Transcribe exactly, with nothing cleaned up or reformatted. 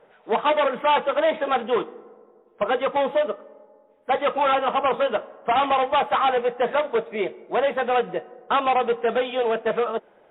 وخبر الفاسق ليس مردود، فقد يكون صدق، قد يكون هذا الخبر صدق، فأمر الله تعالى بالتثبت فيه وليس برده، أمر بالتبين والتثبت.